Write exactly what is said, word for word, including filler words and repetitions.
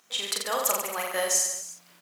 you to build something like this.